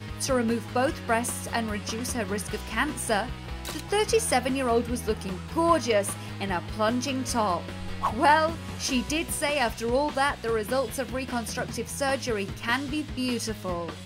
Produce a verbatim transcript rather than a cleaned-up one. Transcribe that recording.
To remove both breasts and reduce her risk of cancer, the thirty-seven-year-old was looking gorgeous in a plunging top. Well, she did say after all that the results of reconstructive surgery can be beautiful.